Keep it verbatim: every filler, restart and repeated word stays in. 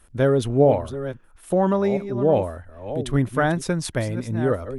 There is war, formerly war, between France and Spain in Europe,